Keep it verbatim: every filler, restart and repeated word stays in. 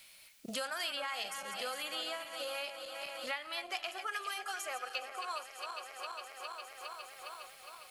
Yo no diría eso, yo diría que realmente eso fue un buen consejo porque es como